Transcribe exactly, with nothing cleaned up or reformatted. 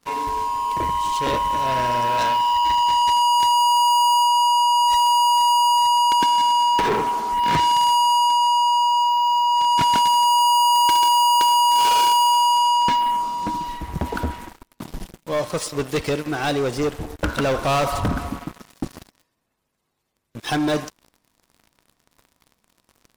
Şey, ee... وأخص بالذكر معالي وزير الأوقاف محمد